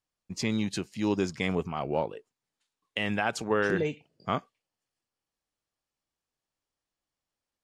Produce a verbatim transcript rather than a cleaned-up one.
continue to fuel this game with my wallet. And that's where, huh?